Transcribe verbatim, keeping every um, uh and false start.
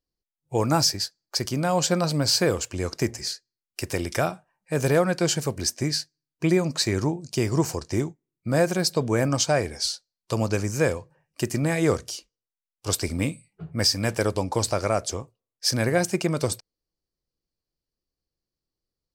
Ο Ωνάσης ξεκινά ως ένας μεσαίος πλειοκτήτης και τελικά εδραιώνεται ως εφοπλιστής πλοίων ξηρού και υγρού φορτίου με έδρες στο Μπουένος Άιρες, το Μοντεβιδέο και τη Νέα Υόρκη. Προς στιγμή, με συνέτερο τον Κώστα Γράτσο, συνεργάστηκε με τον